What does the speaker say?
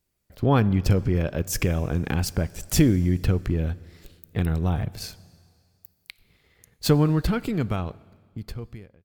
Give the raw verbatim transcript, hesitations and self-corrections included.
One, utopia at scale, and aspect two, utopia in our lives. So when we're talking about utopia